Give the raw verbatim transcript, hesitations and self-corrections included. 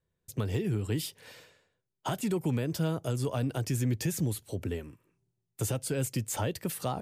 Erstmal hellhörig. Hat die Documenta also ein Antisemitismusproblem? Das hat zuerst die Zeit gefragt.